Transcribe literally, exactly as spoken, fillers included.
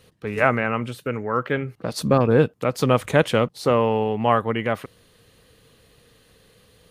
But yeah, man, I'm just been working. That's about it. That's enough catch up. So, Mark, what do you got for?